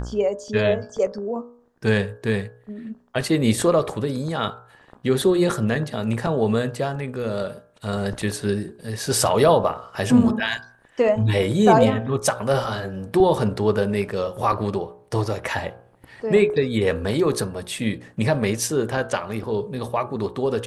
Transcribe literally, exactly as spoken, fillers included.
解解解毒。对对，嗯而且你说到土的营养，有时候也很难讲。你看我们家那个呃，就是呃是芍药吧，还是牡丹，嗯，对，每一芍药，年都长得很多很多的那个花骨朵都在开，那对。个也没有怎么去。你看每一次它长了以后，那个花骨朵多的。